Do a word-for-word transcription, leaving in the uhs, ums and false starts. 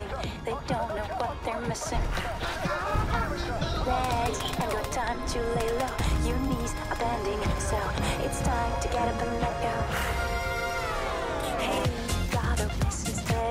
They don't know what they're missing. Legs have got time to lay low. Your knees are bending, so it's time to get up and let go. Hey, gotta miss instead.